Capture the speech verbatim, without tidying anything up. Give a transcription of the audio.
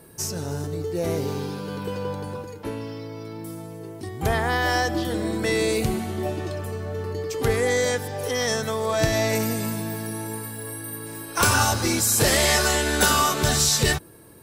sunny day. Imagine me drifting away. I'll be sailing on the ship.